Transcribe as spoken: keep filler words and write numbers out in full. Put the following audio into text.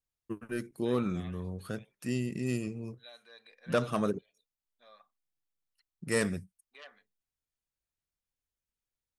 ايوه عارف. كله خدتي ايه. لا ده ج- ده رايق محمد قوي. اه. جامد. جامد.